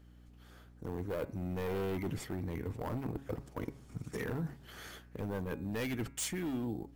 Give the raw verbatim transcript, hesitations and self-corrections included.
Then we've got negative three, negative one, and we've got a point there. And then at negative two,